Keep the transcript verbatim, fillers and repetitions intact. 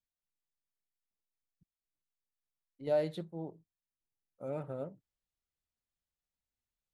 E aí, tipo, aham.